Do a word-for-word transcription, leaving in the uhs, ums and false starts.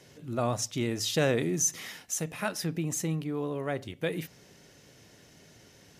last year's shows. So perhaps we've been seeing you all already. But if